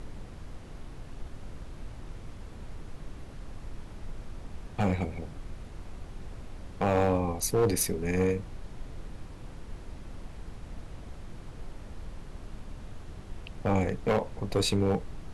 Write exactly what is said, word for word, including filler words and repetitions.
はいはいはい。ああ、そうですよね。はい。あ、私も